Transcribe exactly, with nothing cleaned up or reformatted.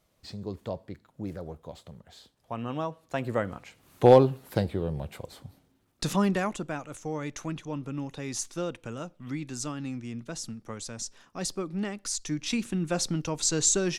single topic with our customers. Juan Manuel, thank you very much. Paul, thank you very much also. To find out about Afore twenty-one Banorte's third pillar, redesigning the investment process, I spoke next to Chief Investment Officer Sergio